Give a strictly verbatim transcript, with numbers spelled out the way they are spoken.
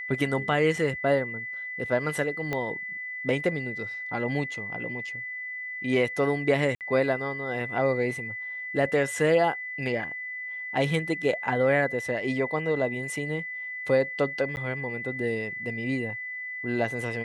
Porque no parece de Spider-Man. Spider-Man sale como veinte minutos, a lo mucho, a lo mucho. Y es todo un viaje de escuela, no, no, es algo rarísimo. La tercera, mira, hay gente que adora la tercera. Y yo cuando la vi en cine fue todos los mejores momentos de, de mi vida. La sensación